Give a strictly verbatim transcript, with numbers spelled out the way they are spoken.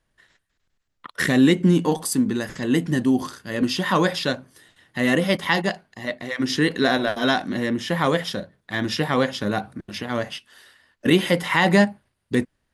خلتني اقسم بالله، خلتني ادوخ. هي مش ريحه وحشه، هي ريحه حاجه، هي, هي مش ري... لا لا لا، هي مش ريحه وحشه، هي مش ريحه وحشه، لا مش ريحه وحشه. ريحه حاجه